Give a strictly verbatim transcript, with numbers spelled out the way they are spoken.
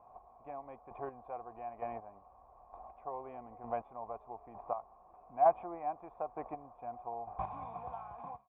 You can't make detergents out of organic anything. Petroleum and conventional vegetable feedstock. Naturally antiseptic and gentle.